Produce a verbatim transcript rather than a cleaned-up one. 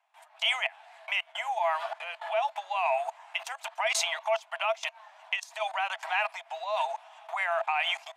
D-RAM, I mean, you are uh, well below, in terms of pricing, your cost of production is still rather dramatically below where uh, you can